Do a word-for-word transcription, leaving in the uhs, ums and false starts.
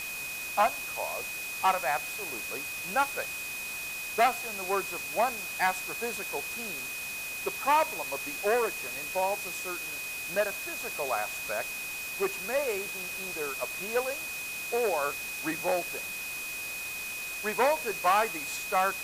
uncaused, out of absolutely nothing. Thus, in the words of one astrophysical team, the problem of the origin involves a certain metaphysical aspect which may be either appealing or revolting. Revolted by these stark